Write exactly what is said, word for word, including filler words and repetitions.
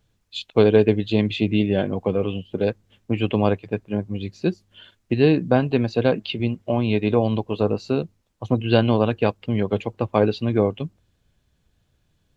Hiç tolere edebileceğim bir şey değil yani o kadar uzun süre vücudumu hareket ettirmek müziksiz. Bir de ben de mesela iki bin on yedi ile on dokuz arası aslında düzenli olarak yaptığım yoga çok da faydasını gördüm.